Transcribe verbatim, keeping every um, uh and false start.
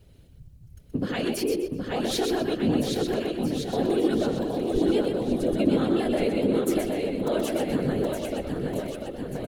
ভাই ভাই স্বাভাবিক স্বাভাবিক অমূল্য অমূল্য অভিযোগে মামলা দায়ের হয়েছে।